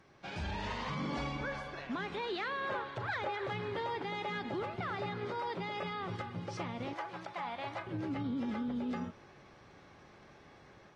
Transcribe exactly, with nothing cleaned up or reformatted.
మధయా హరమండోదర గుండాలంబోదర శరణం తరణం